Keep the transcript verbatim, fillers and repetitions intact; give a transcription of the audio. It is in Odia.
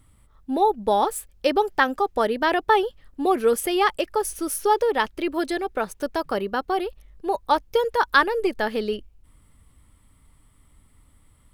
ମୋ ବସ୍ ଏବଂ ତାଙ୍କ ପରିବାର ପାଇଁ ମୋ ରୋଷେଇଆ ଏକ ସୁସ୍ୱାଦୁ ରାତ୍ରିଭୋଜନ ପ୍ରସ୍ତୁତ କରିବା ପରେ ମୁଁ ଅତ୍ୟନ୍ତ ଆନନ୍ଦିତ ହେଲି।